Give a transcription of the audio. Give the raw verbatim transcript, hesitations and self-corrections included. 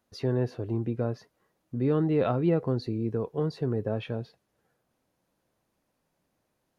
En las Juegos Olímpicos, Biondi había conseguido once medallas.